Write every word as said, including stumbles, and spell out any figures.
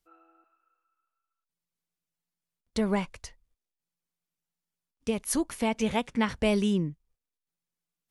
Direct. Der Zug fährt direkt nach Berlin.